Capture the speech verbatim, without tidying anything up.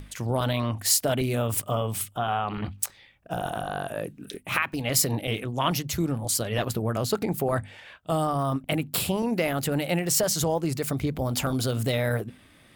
running study of of um, uh, happiness and a longitudinal study. That was the word I was looking for. Um, and it came down to, and it, and it assesses all these different people in terms of their